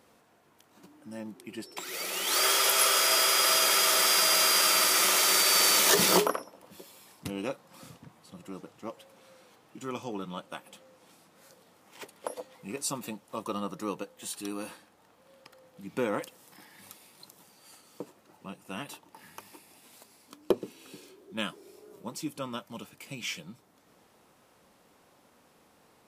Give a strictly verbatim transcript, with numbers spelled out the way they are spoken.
and then you just there we go. So the drill bit dropped. You drill a hole in like that. You get something. I've got another drill bit just to uh, you burr it like that. Now, once you've done that modification,